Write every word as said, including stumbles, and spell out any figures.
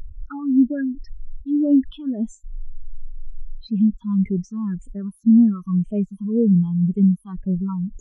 Oh, you won't, you won't kill us." She had time to observe that there were smiles on the faces of all the men within the circle of light.